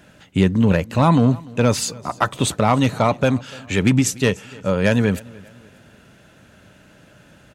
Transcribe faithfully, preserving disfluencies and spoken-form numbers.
jednu reklamu. Teraz, ak to správne chápem, že vy by ste, ja neviem,